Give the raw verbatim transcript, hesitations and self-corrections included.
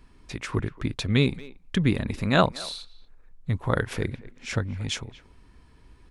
"Which would it be to me to be anything else?" inquired Fagin, shrugging his shoulders.